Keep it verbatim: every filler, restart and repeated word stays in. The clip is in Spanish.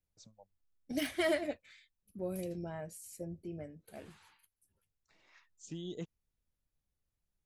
Es un momento. Vos el más sentimental. Sí, es